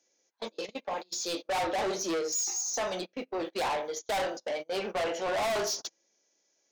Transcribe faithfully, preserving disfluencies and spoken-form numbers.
And everybody said, well, Dozier, so many people behind the Stones, man. Everybody thought, oh, it's